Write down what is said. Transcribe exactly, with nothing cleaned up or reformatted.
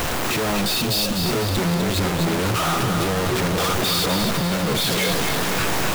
quarante-six, zéro deux zéro zéro quatre cent neuf.